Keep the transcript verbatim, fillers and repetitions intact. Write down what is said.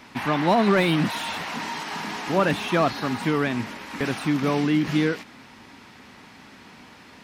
From long range. What a shot from Turin. Get a two-goal lead here.